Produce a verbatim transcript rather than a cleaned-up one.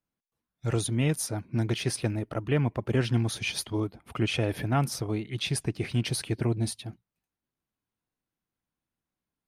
Разумеется, многочисленные проблемы по-прежнему существуют, включая финансовые и чисто технические трудности.